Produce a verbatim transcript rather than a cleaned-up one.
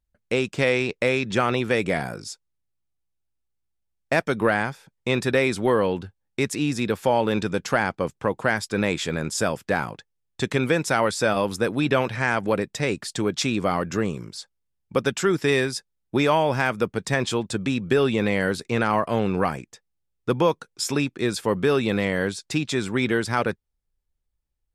a k a. Johnny Vegas. Epigraph: in today's world, it's easy to fall into the trap of procrastination and self-doubt, to convince ourselves that we don't have what it takes to achieve our dreams. But the truth is, we all have the potential to be billionaires in our own right. The book, Sleep is for Billionaires, teaches readers how to